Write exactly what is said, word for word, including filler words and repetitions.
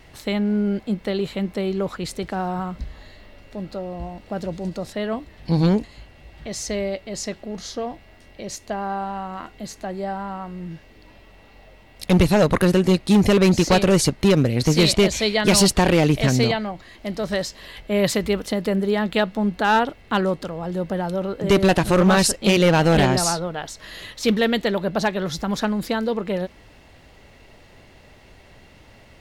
Zen inteligente y logística cuatro punto cero. Uh-huh. Ese, ese curso está, está ya... empezado, porque es del quince al veinticuatro sí. de septiembre, es decir, sí, este ya, ya no, se está realizando. Ese ya no, entonces eh, se, t- se tendrían que apuntar al otro, al de operador eh, de plataformas elevadoras. elevadoras. Simplemente lo que pasa es que los estamos anunciando porque